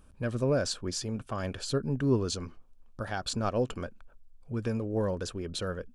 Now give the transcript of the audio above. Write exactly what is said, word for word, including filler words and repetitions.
Nevertheless, we seem to find certain dualism, perhaps not ultimate, within the world as we observe it.